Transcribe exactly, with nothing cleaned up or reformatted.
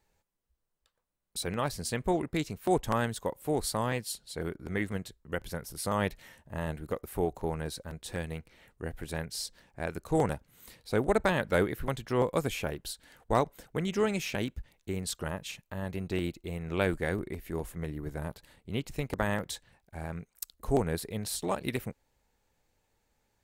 So nice and simple, repeating four times, got four sides, so the movement represents the side, and we've got the four corners, and turning represents uh, the corner. So what about though if we want to draw other shapes? Well, when you're drawing a shape in Scratch, and indeed in Logo, if you're familiar with that, you need to think about um, corners in slightly different